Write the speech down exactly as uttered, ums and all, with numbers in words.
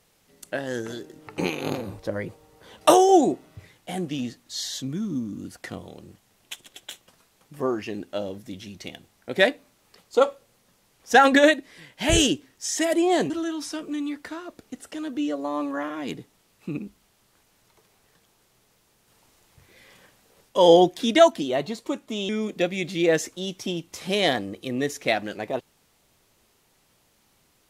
Uh, sorry. Oh! And the smooth cone version of the G ten. Okay? So, sound good? Hey, set in. Put a little something in your cup. It's going to be a long ride. Okie dokie. I just put the new W G S E T ten in this cabinet, and I got